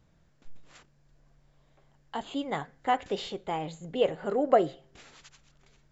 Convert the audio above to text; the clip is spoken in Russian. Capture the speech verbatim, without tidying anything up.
афина как ты считаешь сбер грубой